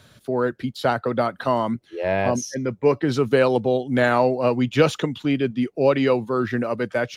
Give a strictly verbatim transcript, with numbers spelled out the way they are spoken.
for it, pete sacco dot com. Yes. Um, and the book is available now. Uh, we just completed the audio version of it. That